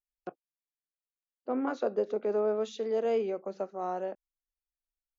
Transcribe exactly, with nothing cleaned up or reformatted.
Tommaso ha detto che dovevo scegliere io cosa fare.